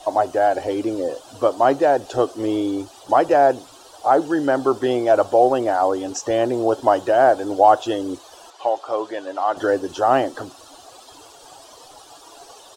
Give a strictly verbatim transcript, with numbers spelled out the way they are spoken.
my dad hating it. But my dad took me, my dad, I remember being at a bowling alley and standing with my dad and watching Hulk Hogan and Andre the Giant com-